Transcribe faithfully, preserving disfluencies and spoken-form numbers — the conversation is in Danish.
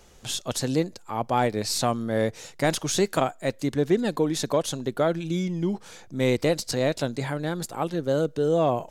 og talentarbejde, som øh, gerne skulle sikre, at det bliver ved med at gå lige så godt, som det gør lige nu med dansk triathlon. Det har jo nærmest aldrig været bedre,